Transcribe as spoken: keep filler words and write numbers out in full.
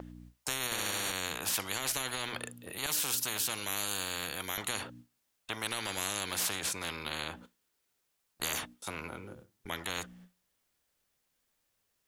Det, som vi har snakket om, jeg synes, det er sådan meget øh, manga. Det minder mig meget om at se sådan en, øh, ja, sådan en øh, manga